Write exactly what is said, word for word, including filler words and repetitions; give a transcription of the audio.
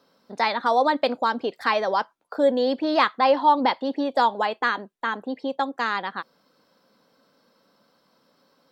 สนใจนะคะว่ามันเป็นความผิดใครแต่ว่าคืนนี้พี่อยากได้ห้องแบบที่พี่จองไว้ตามตามที่พี่ต้องการนะคะ